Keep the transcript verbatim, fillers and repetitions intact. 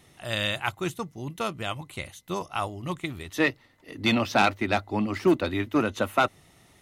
Eh, a questo punto abbiamo chiesto a uno che invece eh, Dino Sarti l'ha conosciuta, addirittura ci ha fatto